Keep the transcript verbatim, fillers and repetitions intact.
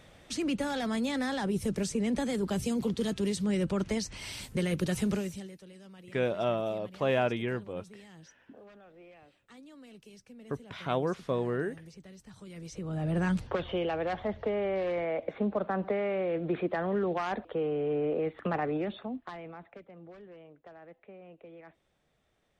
Hemos invitado a la mañana a la vicepresidenta de Educación, Cultura, Turismo y Deportes de la Diputación Provincial de Toledo, María. Uh, play out a yearbook. For Power Forward. Visitar esta joya visigoda, ¿verdad? Pues sí, la verdad es que es importante visitar un lugar que es maravilloso, además que te envuelve cada vez que, que llegas.